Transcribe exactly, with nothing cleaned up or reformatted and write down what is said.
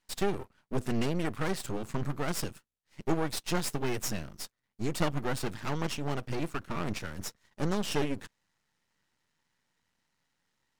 Two, with the Name Your Price tool from Progressive. It works just the way it sounds. You tell Progressive how much you want to pay for car insurance, and they'll show you